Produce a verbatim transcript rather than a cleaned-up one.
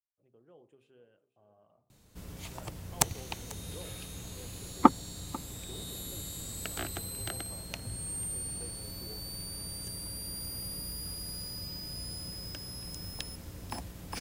那个肉就是呃，澳洲的肉，有点类似于像中国话的非常多。